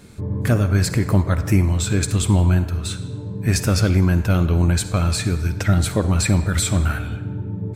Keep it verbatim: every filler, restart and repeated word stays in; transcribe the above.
Cada vez que compartimos estos momentos, estás alimentando un espacio de transformación personal.